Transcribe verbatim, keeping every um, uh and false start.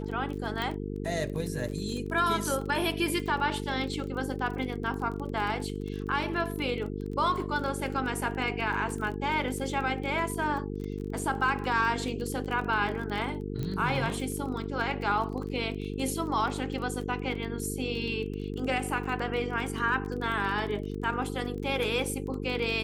eletrônica, né? É, pois é. E pronto, que... vai requisitar bastante o que você tá aprendendo na faculdade. Aí, meu filho, bom que quando você começa a pegar as matérias, você já vai ter essa, essa bagagem do seu trabalho, né? Uhum. Ai, eu acho isso muito legal, porque isso mostra que você tá querendo se ingressar cada vez mais rápido na área, tá mostrando interesse por querer